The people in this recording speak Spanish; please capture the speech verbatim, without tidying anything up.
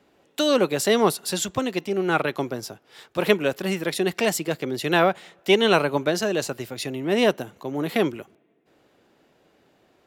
Todo lo que hacemos se supone que tiene una recompensa. Por ejemplo, las tres distracciones clásicas que mencionaba tienen la recompensa de la satisfacción inmediata, como un ejemplo.